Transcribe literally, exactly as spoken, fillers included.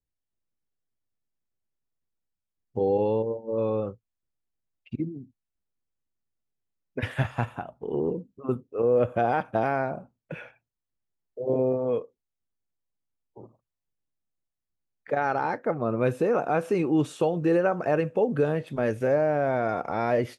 Pô, que. Ô, doutor. Ô, caraca, mano, mas sei lá, assim, o som dele era, era empolgante, mas é a,